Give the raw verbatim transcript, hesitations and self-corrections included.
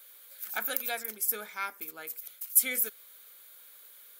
I feel like you guys are going to be so happy. Like, tears of...